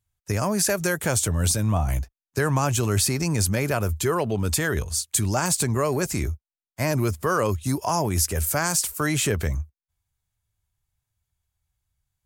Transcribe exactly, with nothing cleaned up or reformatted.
They always have their customers in mind. Their modular seating is made out of durable materials to last and grow with you. And with Burrow, you always get fast, free shipping.